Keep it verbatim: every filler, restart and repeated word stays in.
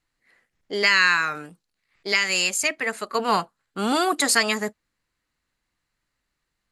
la, la D S, pero fue como muchos años después.